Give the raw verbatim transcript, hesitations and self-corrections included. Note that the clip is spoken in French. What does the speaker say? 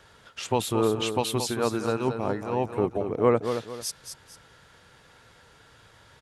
Je pense, euh, je pense au Seigneur des Anneaux, par exemple. Bon, bah, voilà.